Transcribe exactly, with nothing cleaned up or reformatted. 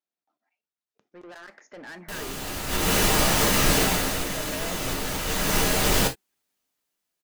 Relaxed and unhurried.